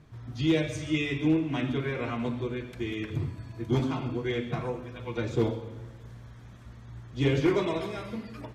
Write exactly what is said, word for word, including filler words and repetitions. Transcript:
G R C A dun manjore rahamot gore de dun ham gore taro kita kalau iso G R C A kan orang yang